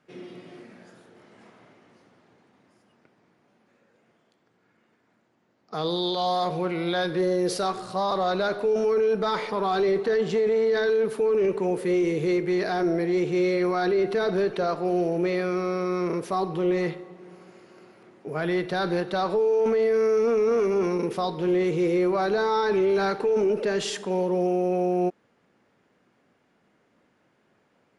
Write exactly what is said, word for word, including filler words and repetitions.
الله الذي سخر لكم البحر لتجري الفلك فيه بأمره ولتبتغوا من فضله ولتبتغوا من فضله ولعلكم تشكرون